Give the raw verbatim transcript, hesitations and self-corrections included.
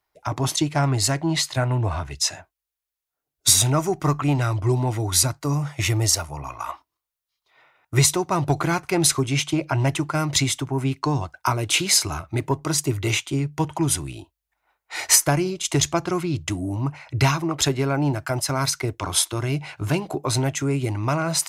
a postříká mi zadní stranu nohavice. Znovu proklínám Bloomovou za to, že mi zavolala. Vystoupám po krátkém schodišti a naťukám přístupový kód, ale čísla mi pod prsty v dešti podkluzují. Starý čtyřpatrový dům, dávno předělaný na kancelářské prostory, venku označuje jen malá střílka